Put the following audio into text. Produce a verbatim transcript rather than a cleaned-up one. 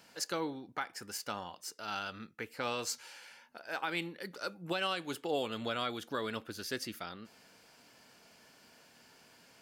Let's go back to the start, um, because, uh, I mean, when I was born and when I was growing up as a City fan,